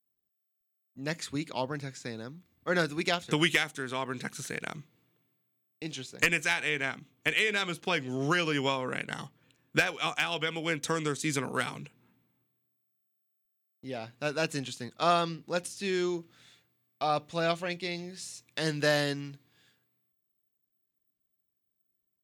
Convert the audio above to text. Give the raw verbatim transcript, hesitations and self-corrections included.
Next week, Auburn, Texas A and M? Or no, the week after. The week after is Auburn, Texas A and M. Interesting. And it's at A and M. And A and M is playing really well right now. That Alabama win turned their season around. Yeah, that, that's interesting. Um, let's do uh, playoff rankings, and then